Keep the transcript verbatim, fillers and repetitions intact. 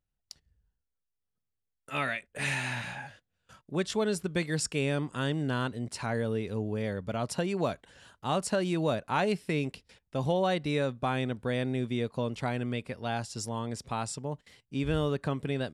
All right. Which one is the bigger scam? I'm not entirely aware, but I'll tell you what. I'll tell you what. I think the whole idea of buying a brand new vehicle and trying to make it last as long as possible, even though the company that